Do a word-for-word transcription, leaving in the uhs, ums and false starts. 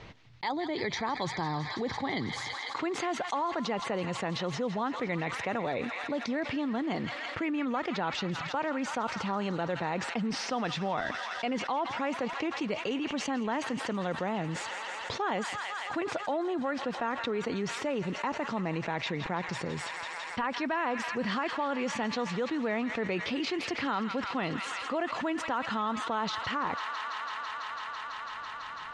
Elevate your travel style with Quince. Quince has all the jet-setting essentials you'll want for your next getaway, like European linen, premium luggage options, buttery soft Italian leather bags, and so much more. And is all priced at fifty to eighty percent less than similar brands. Plus, Quince only works with factories that use safe and ethical manufacturing practices. Pack your bags with high-quality essentials you'll be wearing for vacations to come with Quince. Go to quince dot com slash pack